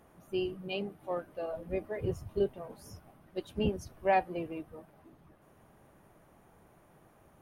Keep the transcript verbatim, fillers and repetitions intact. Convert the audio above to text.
The name for the river is Plutos, which means "gravelly river".